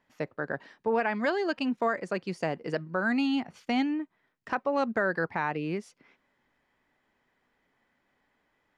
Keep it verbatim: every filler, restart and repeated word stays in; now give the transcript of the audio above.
thick burger. But what I'm really looking for is, like you said, is a Bernie thin couple of burger patties.